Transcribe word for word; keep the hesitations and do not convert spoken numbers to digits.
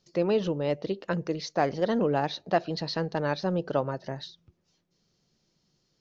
Sistema isomètric en cristalls granulars de fins a centenars de micròmetres.